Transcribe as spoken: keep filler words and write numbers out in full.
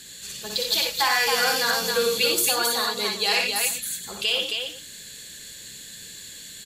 Mag-check tayo ng groupings sa one hundred yards. Okay?